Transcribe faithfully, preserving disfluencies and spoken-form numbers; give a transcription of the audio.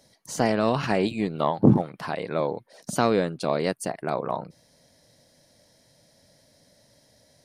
細佬喺元朗紅堤路收養咗一隻流浪